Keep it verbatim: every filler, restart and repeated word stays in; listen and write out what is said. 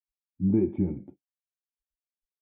Legend.